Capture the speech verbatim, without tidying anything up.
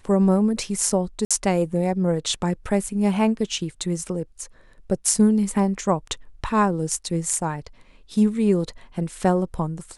For a moment he sought to stay the hemorrhage by pressing a handkerchief to his lips, but soon his hand dropped, powerless, to his side. He reeled and fell upon the floor.